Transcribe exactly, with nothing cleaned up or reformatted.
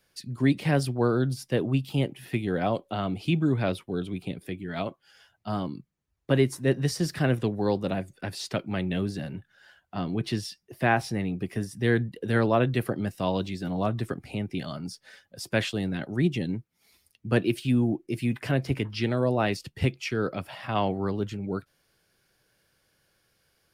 Greek has words that we can't figure out. Um, Hebrew has words we can't figure out. Um, but it's that this is kind of the world that I've I've stuck my nose in, um, which is fascinating because there there are a lot of different mythologies and a lot of different pantheons, especially in that region. But if you if you kind of take a generalized picture of how religion works